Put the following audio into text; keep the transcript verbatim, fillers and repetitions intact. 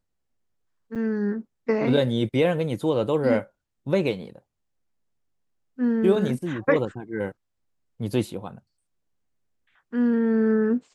嗯，对不对？对，你别人给你做的都嗯是喂给你的，只有你嗯，自己做而的才是你最喜欢的。嗯。